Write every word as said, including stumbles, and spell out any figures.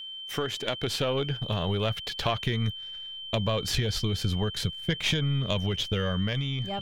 first episode, uh, we left talking about C S. Lewis's works of fiction, of which there are many. Yep.